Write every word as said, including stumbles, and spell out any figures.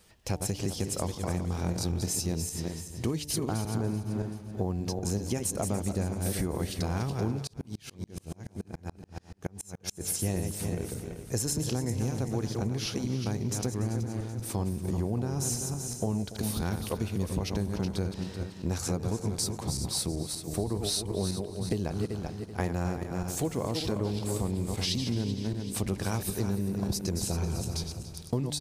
tatsächlich jetzt auch einmal so ein bisschen durchzuatmen und sind jetzt aber wieder für euch da und, wie schon gesagt, mit einer ganz speziellen Folge. Es ist nicht lange her, da wurde ich angeschrieben bei Instagram von Jonas und gefragt, ob ich mir vorstellen könnte, nach Saarbrücken zu kommen zu Fotos und Bildern, einer Fotoausstellung von verschiedenen FotografInnen aus dem Saarland. Und